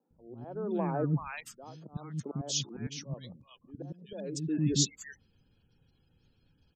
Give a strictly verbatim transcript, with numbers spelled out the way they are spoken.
ladderlive dot com slash ring. Do that today.